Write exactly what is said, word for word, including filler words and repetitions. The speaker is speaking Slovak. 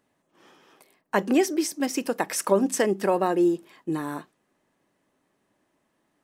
A dnes by sme si to tak skoncentrovali na